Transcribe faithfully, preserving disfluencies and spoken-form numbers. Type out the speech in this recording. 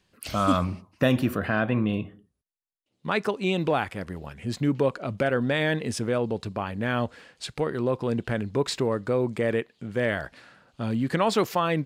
Um, thank you for having me. Michael Ian Black, everyone. His new book, A Better Man, is available to buy now. Support your local independent bookstore. Go get it there. Uh, you can also find